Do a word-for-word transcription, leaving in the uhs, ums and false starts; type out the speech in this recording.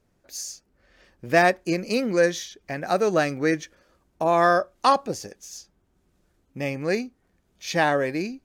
that in English and other language are opposites, namely charity